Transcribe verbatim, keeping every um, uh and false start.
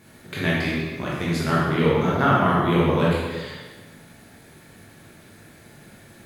connecting like things that aren't real, not not aren't real, but like